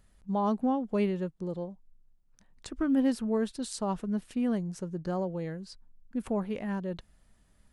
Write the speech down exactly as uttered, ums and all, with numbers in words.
Magua waited a little, to permit his words to soften the feelings of the Delawares, before he added,